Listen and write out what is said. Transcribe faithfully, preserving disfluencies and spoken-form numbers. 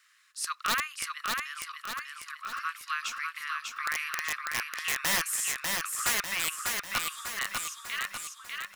So I am in the middle of a hot flash right now, right? I have P M S, clamping, and I'm